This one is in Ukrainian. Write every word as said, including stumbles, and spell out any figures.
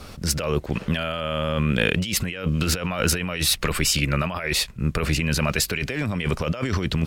здалеку. Дійсно, я займаюся професійно, намагаюся професійно займатися сторітелінгом, я викладав його, і тому